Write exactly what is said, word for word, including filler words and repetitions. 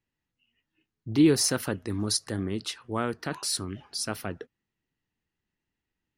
Dio suffered the most damage, while Tucson suffered